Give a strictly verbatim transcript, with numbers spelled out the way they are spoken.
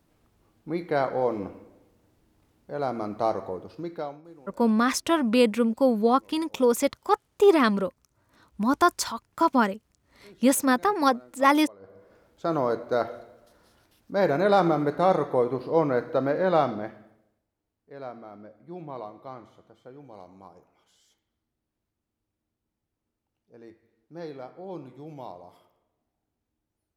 Mikä on elämän tarkoitus? Mikä on minun? को master बेडरुमको वक इन closet कति राम्रो, म त छक्क परे। यसमा त मज्जाले sanoo, että meidän elämämme tarkoitus on, että me elämme elämäämme Jumalan kanssa tässä Jumalan maailmassa. Eli meillä on Jumala.